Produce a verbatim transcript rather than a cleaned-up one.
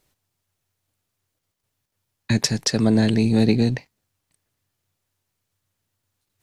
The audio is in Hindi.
अच्छा अच्छा, मनाली, वेरी गुड।